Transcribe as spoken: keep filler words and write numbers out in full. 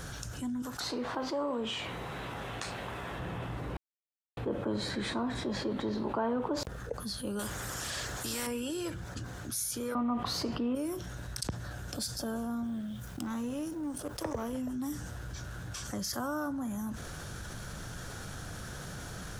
Eu não vou conseguir fazer hoje. Depois do short, se desbugar, eu consigo. E aí, se eu não conseguir postar, aí não vai ter live, né? Aí só amanhã.